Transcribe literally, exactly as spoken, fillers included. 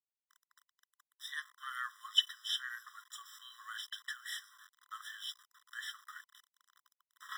Templar was concerned with the full restitution of his bishopric.